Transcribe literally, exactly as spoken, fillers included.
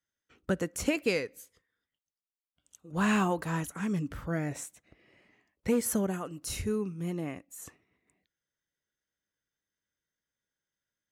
But the tickets, wow, guys, I'm impressed. They sold out in two minutes.